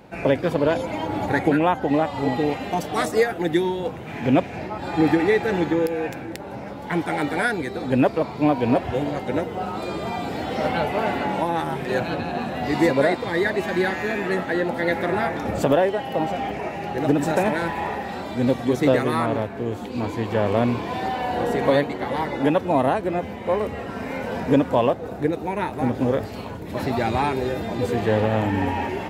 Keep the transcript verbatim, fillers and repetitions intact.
Trek itu sebenarnya kunglak kunglak untuk pos-pas ya menuju genep, menujunya itu menuju antang-antangan gitu. Genep lah, kunglak genep. Kunglak genep. Wah, ya. Di sebenarnya itu ayah disediakan, ayah nu kangen ternak. Sebenarnya itu Bangsa. Genep setengah. Genep juta lima ratus masih jalan. Masih main di Kalang. Genep ngora, genep kolot. Genep kolot, genep ngora. Genep ngora. Masih jalan ya. Masih jalan.